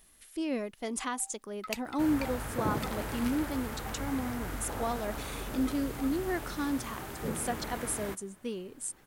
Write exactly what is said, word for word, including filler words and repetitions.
feared fantastically that her own little flock might be moving into turmoil and squalor, into nearer contact with such episodes as these.